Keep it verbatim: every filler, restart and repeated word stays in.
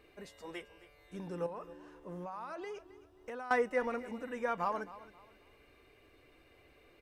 పరిస్తుంది. ఇందులో వాలి ఎలా అయితే మనం ఇంద్రుడిగా భావన